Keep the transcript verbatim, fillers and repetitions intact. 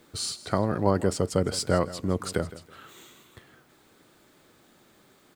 tolerant. Well, I guess outside of stouts, milk stouts.